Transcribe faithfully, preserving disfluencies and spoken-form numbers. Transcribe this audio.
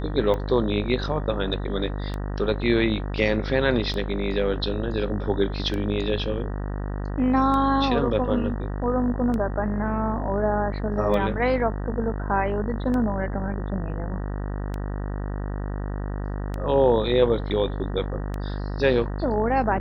কি রক্ত নিয়ে গিয়ে খাওয়াতে হয় নাকি? মানে তোরা কি ওই ক্যান ফ্যান আনিস নাকি নিয়ে যাওয়ার জন্য, যেরকম ভোগের খিচুড়ি নিয়ে যায় সবাই? না, সেরকম ওরকম ব্যাপার নাকি? ওরকম কোনো ব্যাপার না। ওরা আসলে তাহলে আমরাই রক্তগুলো খাই, ওদের জন্য নোংরা টোংরা কিছু নিয়ে যাবো? ও, এ আবার কি অদ্ভুত ব্যাপার। যাই হোক, ওরা